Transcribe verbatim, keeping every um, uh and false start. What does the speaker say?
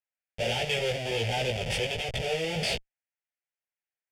but I never really had an affinity towards.